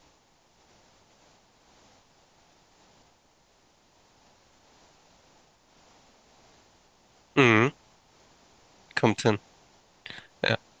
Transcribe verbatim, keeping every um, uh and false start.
Mhm. Kommt hin. Ja.